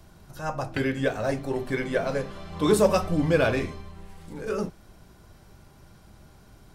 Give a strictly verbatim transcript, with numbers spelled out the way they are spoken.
akabatereria agaikorokereria age tugicoka kumira ri